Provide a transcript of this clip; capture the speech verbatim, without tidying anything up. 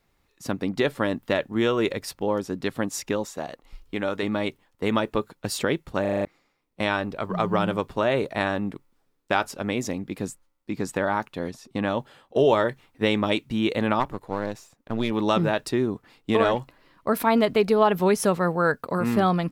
something different that really explores a different skill set. You know, they might they might book a straight play and a, a run of a play, and that's amazing because because they're actors, you know. Or they might be in an opera chorus, and we would love mm. that too, you or, know. Or find that they do a lot of voiceover work or mm. film and